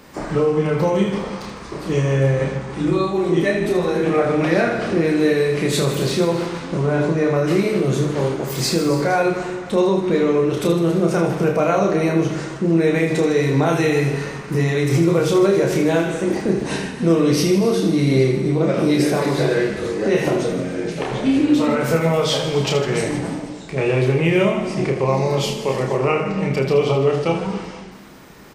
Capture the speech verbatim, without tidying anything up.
Luego vino el COVID. Eh, y luego un intento dentro de la comunidad el de, que se ofreció la Comunidad Judía de Madrid, nos ofreció el local, todo, pero nosotros no, no estábamos preparados, queríamos un evento de más de, de veinticinco personas y al final no lo hicimos y, y bueno, y estamos ahí. Estamos ahí. Os agradecemos mucho que, que hayáis venido y que podamos pues, recordar entre todos, Alberto,